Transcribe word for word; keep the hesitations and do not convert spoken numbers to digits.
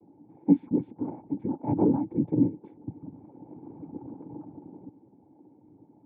a Swiss girl if you're ever likely to meet.